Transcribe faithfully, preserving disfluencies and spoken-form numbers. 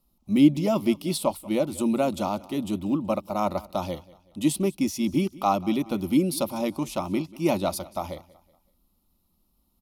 Media Vicky soft where زمرہ جات کے جدول برقرار رکھتا ہے جس میں کسی بھی قابل تدوین صفحے کو شامل کیا جا سکتا ہے۔